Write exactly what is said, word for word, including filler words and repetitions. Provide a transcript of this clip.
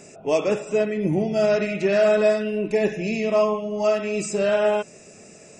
وبث منهما رجالا كثيرا ونساء